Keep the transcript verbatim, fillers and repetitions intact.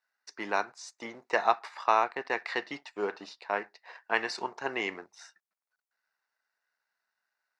Bilanz dient der Abfrage der Kreditwürdigkeit eines Unternehmens.